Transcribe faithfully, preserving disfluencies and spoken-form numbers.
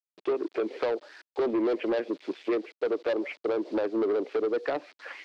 Portanto, são condimentos mais do que suficientes para estarmos perante mais uma grande feira da caça